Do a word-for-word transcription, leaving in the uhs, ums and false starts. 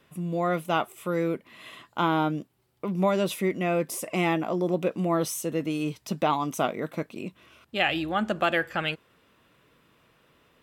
more of that fruit, um, more of those fruit notes, and a little bit more acidity to balance out your cookie. Yeah, you want the butter coming.